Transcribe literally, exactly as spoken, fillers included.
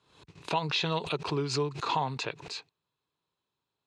Functional occlusal contact.